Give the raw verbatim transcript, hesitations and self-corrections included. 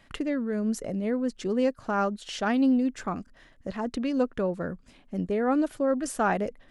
to their rooms, and there was Julia Cloud's shining new trunk that had to be looked over, and there on the floor beside it